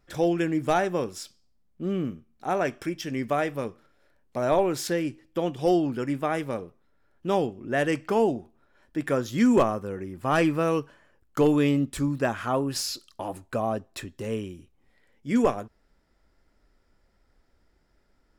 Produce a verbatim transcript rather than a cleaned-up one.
told in revivals. Mm, I like preaching revival, but I always say, don't hold the revival. No, let it go, because you are the revival. Go into the house of God today. You are